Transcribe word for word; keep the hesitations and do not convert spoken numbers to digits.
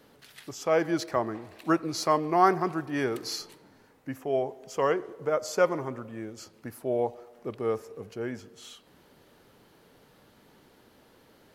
The Saviour's coming, written some nine hundred years before, sorry, about seven hundred years before the birth of Jesus.